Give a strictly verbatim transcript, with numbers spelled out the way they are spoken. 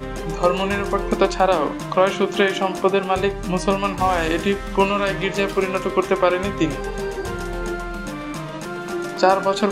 ধর্মনিরপেক্ষতা ছাড়াও ক্রয়সূত্রে এই সম্পদের মালিক মুসলমান হওয়ায় এটি পুনরায় গির্জায় পরিণত করতে পারেনি তিনি। চার বছর